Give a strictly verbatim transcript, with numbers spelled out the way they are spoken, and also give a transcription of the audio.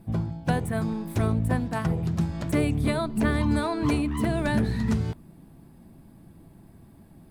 bottom, front and back. Take your time, no need to rush.